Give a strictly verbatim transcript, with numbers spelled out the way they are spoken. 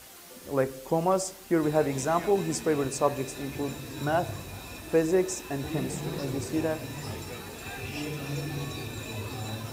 like commas. Here we have example. His favorite subjects include math, physics, and chemistry. Like you see that?